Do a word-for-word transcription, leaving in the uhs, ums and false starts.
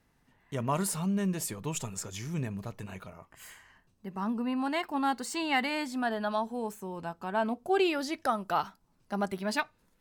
いや丸さんねんですよ。どうしたんですか。じゅうねんも経ってないから。で番組もねこの後深夜れいじまで生放送だから残りよじかんか。頑張っていきましょう。